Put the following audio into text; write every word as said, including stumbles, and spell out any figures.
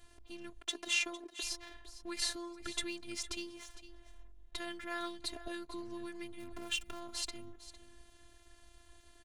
He looked to the shops, whistled between his teeth, turned round to ogle the women who brushed past him.